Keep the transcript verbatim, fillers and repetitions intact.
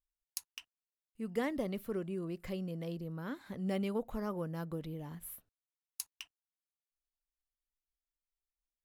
Uganda nĩ bũrũri ũĩkaine na irĩma na nĩ gũkoragwo na gorillas.